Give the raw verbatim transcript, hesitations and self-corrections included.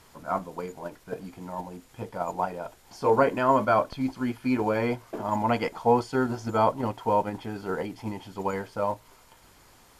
out of the wavelength that you can normally pick uh, light up. So right now I'm about two, three feet away. Um, when I get closer, this is about you know twelve inches or eighteen inches away or so.